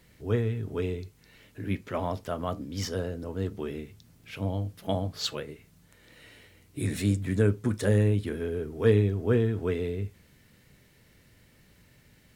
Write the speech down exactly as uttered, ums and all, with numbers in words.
Oui, oui, lui planta mademoiselle au éboué, Jean-François. Il vide une bouteille, oui, oui, oui.